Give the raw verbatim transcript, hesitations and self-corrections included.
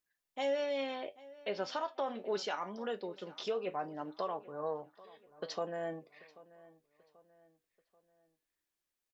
해외에서 살았던 곳이 아무래도 좀 기억에 많이 남더라고요. 그래서 저는